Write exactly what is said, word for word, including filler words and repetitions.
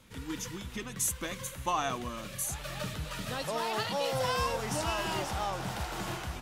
in which we can expect fireworks. Nice oh, oh, he's out, he's out.